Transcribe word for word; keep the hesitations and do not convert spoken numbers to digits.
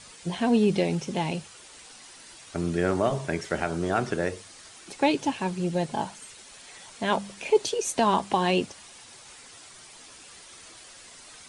And how are you doing today? I'm doing well. Thanks for having me on today. It's great to have you with us. Now, could you start by